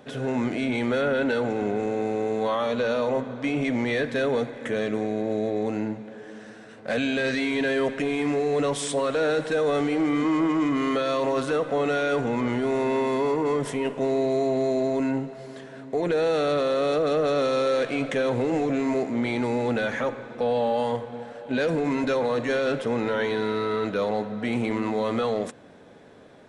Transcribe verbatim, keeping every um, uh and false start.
زادتهم إيمانا وعلى ربهم يتوكلون الذين يقيمون الصلاة ومما رزقناهم ينفقون أولئك هم المؤمنون حقا لهم درجات عند ربهم ومغفرة